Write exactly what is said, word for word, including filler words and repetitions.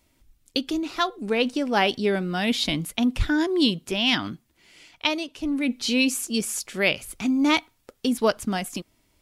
It can help regulate your emotions and calm you down. And it can reduce your stress. And that is what's most important.